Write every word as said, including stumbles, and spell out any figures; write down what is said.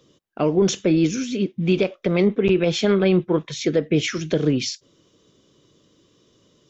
Alguns països directament prohibeixen la importació de peixos de risc.